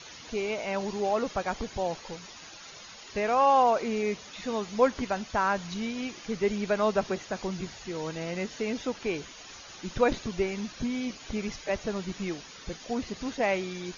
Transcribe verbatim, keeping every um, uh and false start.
che è un ruolo pagato poco, però eh, ci sono molti vantaggi che derivano da questa condizione, nel senso che i tuoi studenti ti rispettano di più, per cui se tu sei